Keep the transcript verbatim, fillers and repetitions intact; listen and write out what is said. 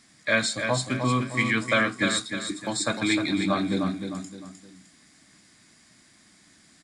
as a hospital physiotherapist before settling in London.